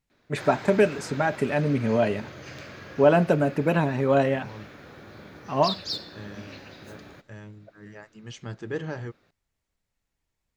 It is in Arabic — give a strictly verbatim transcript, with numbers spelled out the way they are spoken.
مش بعتبر سماعة الأنمي هواية، ولا أنت معتبرها هواية؟ امال. أه. آه لا، آه يعني مش معتبرها